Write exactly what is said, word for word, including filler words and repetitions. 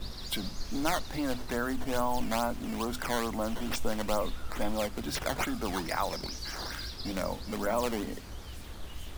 to not paint a fairy tale, not rose-colored lenses thing about family life, but just actually the reality. You know, the reality